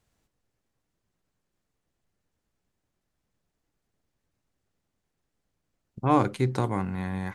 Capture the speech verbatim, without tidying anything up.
اه اكيد طبعا يعني